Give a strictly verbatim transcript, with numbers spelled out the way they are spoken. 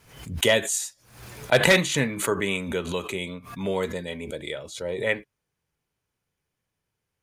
gets attention for being good looking more than anybody else, right? And